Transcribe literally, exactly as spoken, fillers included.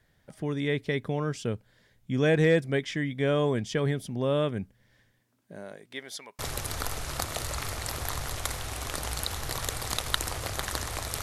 for the A K Corner. So you lead heads, make sure you go and show him some love and uh, give him some